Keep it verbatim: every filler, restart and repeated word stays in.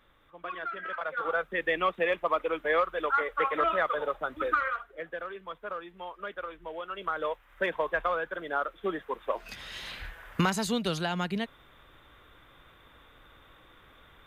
Acompaña siempre para asegurarse de no ser el zapatero el peor de lo que, de que lo sea Pedro Sánchez. El terrorismo es terrorismo, no hay terrorismo bueno ni malo. Feijóo, que acaba de terminar su discurso. Más asuntos. La máquina...